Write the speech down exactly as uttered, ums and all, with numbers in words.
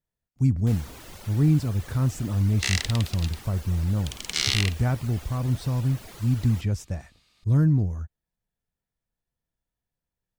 We win. Marines are the constant our nation counts on to fight the unknown. Through adaptable problem solving, we do just that. Learn more